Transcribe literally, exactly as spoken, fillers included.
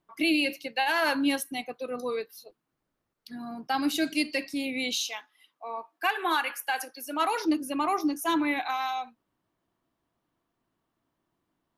креветки, да, местные, которые ловят, там еще какие-то такие вещи. Кальмары, кстати, вот из замороженных, замороженных самые